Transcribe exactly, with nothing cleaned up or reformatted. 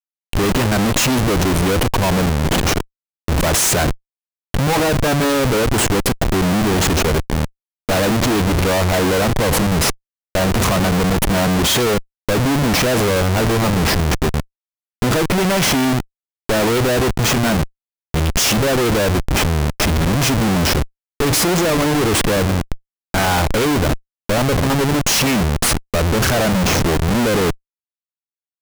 که همه چیز با جزئیات کامل نوشته شد. مفصل. مقدمه باید به صورت کلی بهش اشاره کنیم. برای اینکه بگید راه حل دارم کافی نیست. برای اینکه خواننده مطمئن بشه باید یه نوشه از راه حل رو هم نشون بده. میخوای پیر نشی؟ دوای درد پیش من. چی دوای درد پیش من؟ چی میشه بیمون شد؟ اکسیر زمانی درست کردیم. اه ایدم دارم بخونم ببینم چی نیست. باید بخرمش رو. این داره